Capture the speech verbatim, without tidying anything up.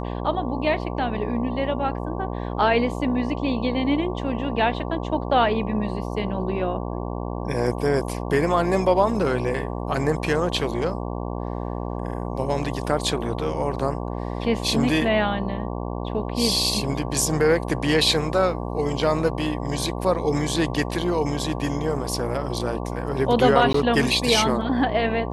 Ama bu gerçekten böyle ünlülere baktığında ailesi müzikle ilgilenenin çocuğu gerçekten çok daha iyi bir müzisyen oluyor. Evet, evet. Benim annem babam da öyle. Annem piyano çalıyor. Ee, Babam da gitar çalıyordu. Oradan Kesinlikle şimdi yani. Çok iyi. şimdi bizim bebek de bir yaşında, oyuncağında bir müzik var. O müziği getiriyor, o müziği dinliyor mesela özellikle. Öyle bir O da duyarlılık başlamış gelişti bir şu an. yana. Evet.